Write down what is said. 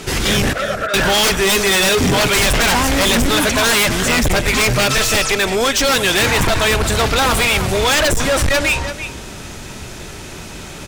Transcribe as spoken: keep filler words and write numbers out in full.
El boy de Eddie le da un golpe y espera. El esto no afecta a nadie. Static Link para T C. Tiene mucho daño. Eddie está todavía mucho con Flamafin y muere, señor Kenny.